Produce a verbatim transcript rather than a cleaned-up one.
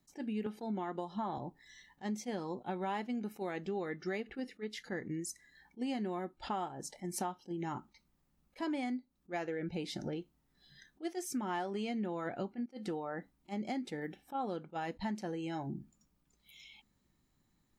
the beautiful marble hall, until, arriving before a door draped with rich curtains, Leonore paused and softly knocked. "Come in," rather impatiently. With a smile, Leonore opened the door and entered, followed by Pantaleon.